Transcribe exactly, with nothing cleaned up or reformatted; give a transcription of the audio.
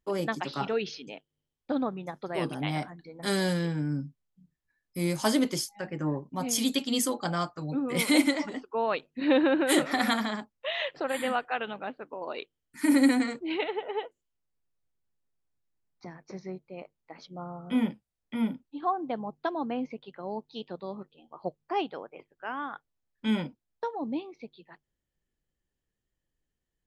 なんか駅とか。広いしね。どの港だよみたいなそうだね。感じになっうちゃって。ん。えー初めて知ったけど、まあ、地理的にそうかなと思って。うんうん、え、すごいすごい。それでわかるのがすごい。じゃあ続いて出します。うん、うん、日本で最も面積が大きい都道府県は北海道ですが、うん。最も面積が